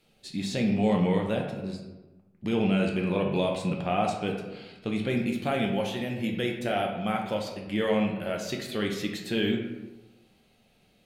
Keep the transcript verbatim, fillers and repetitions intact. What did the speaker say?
You're seeing more and more of that. There's, we all know there's been a lot of blow-ups in the past, but look, he's been he's playing in Washington. He beat uh, Marcos Giron uh, six three, six two.